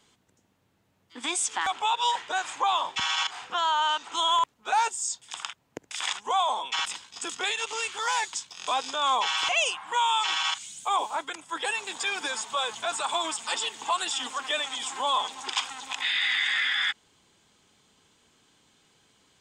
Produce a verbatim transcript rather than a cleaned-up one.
This fact. A bubble? That's wrong. Bubble. That's wrong. Debatably correct, but no. Hey, wrong. Oh, I've been forgetting to do this, but as a host, I should punish you for getting these wrong.